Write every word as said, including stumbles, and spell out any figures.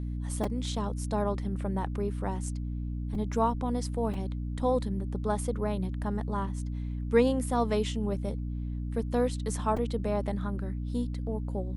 A sudden shout startled him from that brief rest, and a drop on his forehead told him that the blessed rain had come at last, bringing salvation with it, for thirst is harder to bear than hunger, heat, or cold.